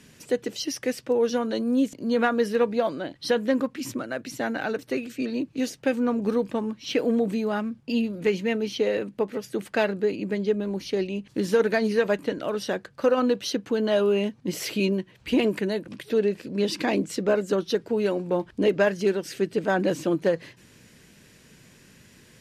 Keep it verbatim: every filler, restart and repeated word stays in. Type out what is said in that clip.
Niestety wszystko jest położone, nic nie mamy zrobione, żadnego pisma napisane, ale w tej chwili już z pewną grupą się umówiłam i weźmiemy się po prostu w karby i będziemy musieli zorganizować ten orszak. Korony przypłynęły z Chin, piękne, których mieszkańcy bardzo oczekują, bo najbardziej rozchwytywane są te